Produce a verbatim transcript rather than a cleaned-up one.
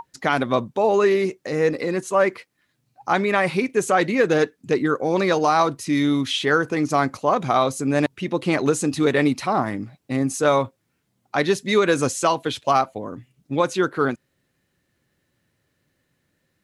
kind of a bully. And, and it's like, I mean, I hate this idea that that you're only allowed to share things on Clubhouse and then people can't listen to it any time. And so I just view it as a selfish platform. What's your current